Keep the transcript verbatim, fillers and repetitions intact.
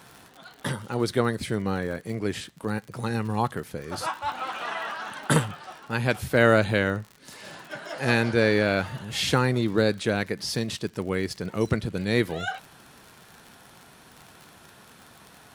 I was going through my uh, English gra- glam rocker phase. I had Farrah hair and a uh, shiny red jacket cinched at the waist and open to the navel.